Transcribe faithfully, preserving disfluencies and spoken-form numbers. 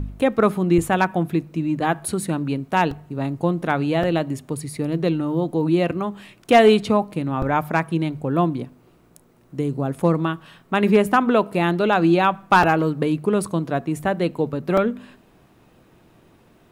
que profundiza la conflictividad socioambiental y va en contravía de las disposiciones del nuevo gobierno que ha dicho que no habrá fracking en Colombia. De igual forma, manifiestan bloqueando la vía para los vehículos contratistas de Ecopetrol